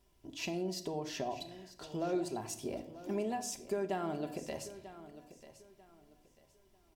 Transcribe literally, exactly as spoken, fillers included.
chain store shops closed last year. I mean, let's go down and look at this.